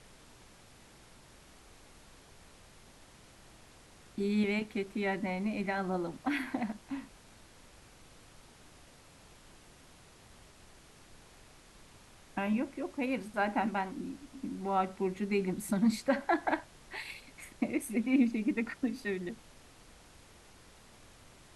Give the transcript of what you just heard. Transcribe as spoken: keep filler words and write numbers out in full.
İyi ve kötü yönlerini ele alalım. Ay, yok yok, hayır, zaten ben Boğa burcu değilim sonuçta. İstediğim şekilde konuşabilirim.